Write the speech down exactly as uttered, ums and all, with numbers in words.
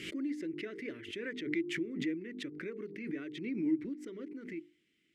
લોકોની સંખ્યાથી આશ્ચર્યચકિત છું જેમને ચક્રવૃદ્ધિ વ્યાજની મૂળભૂત સમજ નથી.